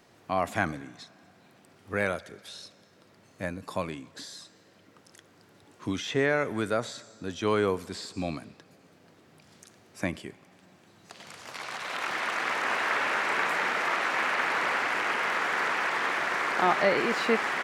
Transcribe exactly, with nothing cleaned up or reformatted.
our families, relatives, and colleagues who share with us the joy of this moment. Thank you. Ja, ich